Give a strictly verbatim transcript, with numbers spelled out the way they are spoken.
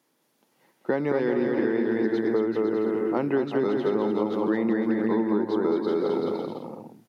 Granularity varies with exposure. Underexposed film looks grainy, overexposed film.